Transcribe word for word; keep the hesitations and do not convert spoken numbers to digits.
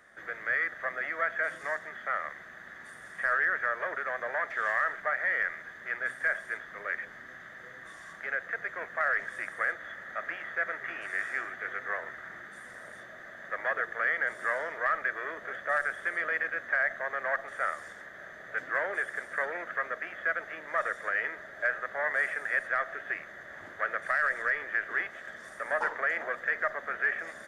Has been made from the U S S Norton Sound. Carriers are loaded on the launcher arms by hand in this test installation. In a typical firing sequence, a B seventeen is used as a drone. The mother plane and drone rendezvous to start a simulated attack on the Norton Sound. The drone is controlled from the B seventeen mother plane as the formation heads out to sea. When the firing range is reached, the mother plane will take up a position